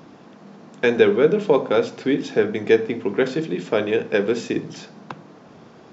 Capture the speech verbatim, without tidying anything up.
And their weather forecast tweets have been getting progressively funnier ever since.